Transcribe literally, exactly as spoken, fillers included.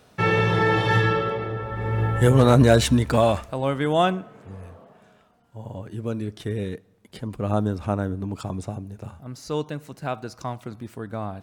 여러분 안녕하십니까? Hello everyone. 어, 이번 이렇게 캠프를 하면서 하나님 너무 감사합니다. I'm so thankful to have this conference before God.